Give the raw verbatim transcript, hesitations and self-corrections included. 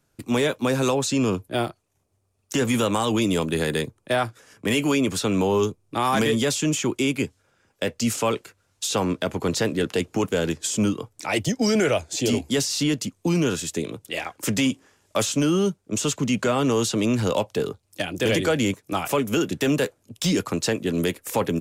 Må jeg, må jeg have lov at sige noget? Ja. Det har vi været meget uenige om det her i dag. Ja. Men ikke uenige på sådan en måde. Nej, men det... jeg synes jo ikke, at de folk, som er på kontanthjælp, der ikke burde være det, snyder. Nej, de udnytter, siger de, du. Jeg siger, de udnytter systemet. Ja. Fordi at snyde, så skulle de gøre noget, som ingen havde opdaget. Ja, det men det gør de ikke. Nej. Folk ved det. Dem, der giver kontanthjælpen væk, får dem